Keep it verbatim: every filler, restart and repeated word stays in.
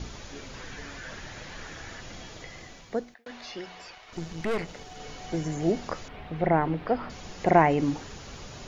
Подключить сберзвук в рамках Prime.